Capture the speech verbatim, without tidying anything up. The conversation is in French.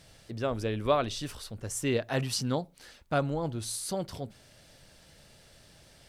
Eh bien, vous allez le voir, les chiffres sont assez hallucinants. Pas moins de cent trente